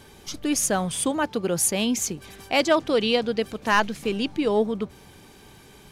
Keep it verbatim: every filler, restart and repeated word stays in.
A Constituição sul-mato-grossense é de autoria do deputado Felipe Orro do